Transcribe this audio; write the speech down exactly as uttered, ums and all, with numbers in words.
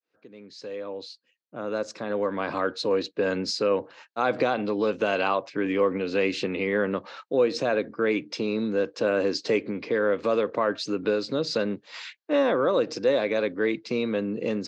Marketing, sales, uh, that's kind of where my heart's always been. So I've gotten to live that out through the organization here, and always had a great team that uh, has taken care of other parts of the business. And yeah, really today I got a great team in, in